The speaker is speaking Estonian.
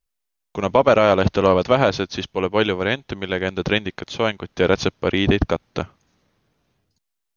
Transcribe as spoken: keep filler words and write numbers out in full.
Kuna paberajalehteloevad vähesed, siis pole palju variante, millega enda trendikat soengut ja rätsepariideid katta.